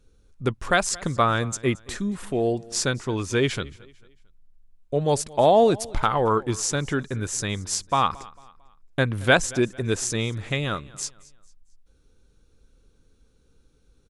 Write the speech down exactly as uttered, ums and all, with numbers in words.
The press combines a twofold centralization. Almost all its power is centered in the same spot and vested in the same hands.